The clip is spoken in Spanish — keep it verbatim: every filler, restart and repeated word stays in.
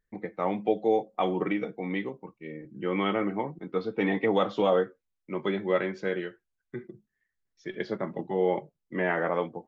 como que estaba un poco aburrida conmigo porque yo no era el mejor, entonces tenían que jugar suave, no podían jugar en serio. Sí, eso tampoco me agrada un poco.